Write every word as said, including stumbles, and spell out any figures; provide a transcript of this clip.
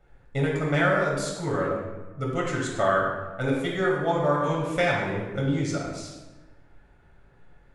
In a camera obscura, the butcher's car, and the figure of one of our own family amuse us.